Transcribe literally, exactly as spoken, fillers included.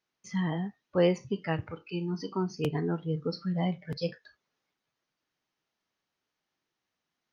Quesada puede explicar por qué no se consideran los riesgos fuera del proyecto.